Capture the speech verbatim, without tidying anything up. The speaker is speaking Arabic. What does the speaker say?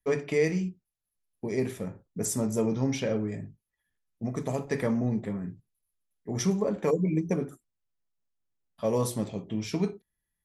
شويه كاري وقرفه، بس ما تزودهمش قوي يعني. وممكن تحط كمون كمان. وشوف بقى التوابل اللي انت بت... خلاص ما تحطوش. شوف